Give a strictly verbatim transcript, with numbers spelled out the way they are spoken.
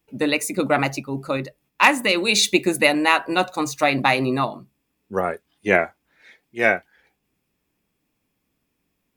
the lexicogrammatical code as they wish because they're not, not constrained by any norm. Right. Yeah. Yeah.